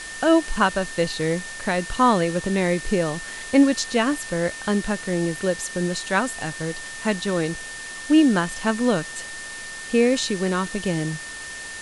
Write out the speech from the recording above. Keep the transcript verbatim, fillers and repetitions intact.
"Oh, Papa Fisher!" cried Polly with a merry peal, in which Jasper, unpuckering his lips from the Strauss effort, had joined. "We must have looked." Here she went off again.